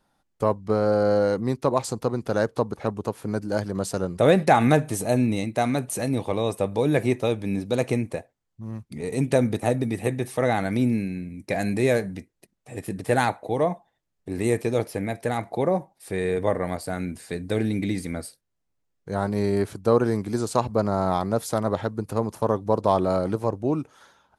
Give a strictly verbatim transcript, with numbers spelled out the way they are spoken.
طب آه، مين طب احسن طب انت لعيب طب بتحبه طب في النادي الاهلي مثلا؟ طب انت عمال تسالني انت عمال تسالني وخلاص. طب بقول لك ايه، طيب بالنسبه لك انت، مم. انت بتحب بتحب تتفرج على مين كأندية بت... بتلعب كرة، اللي هي تقدر تسميها بتلعب كرة في بره، مثلا في الدوري الانجليزي مثلا؟ يعني في الدوري الانجليزي صاحبي، انا عن نفسي انا بحب انت فاهم اتفرج برضه على ليفربول.